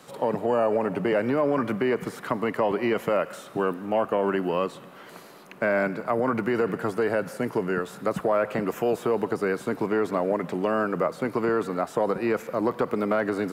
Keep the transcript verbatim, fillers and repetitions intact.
on where I wanted to be. I knew I wanted to be at this company called E F X, where Mark already was. And I wanted to be there because they had synclaviers. That's why I came to Full Sail, because they had synclaviers, and I wanted to learn about synclaviers. And I saw that E F, I looked up in the magazines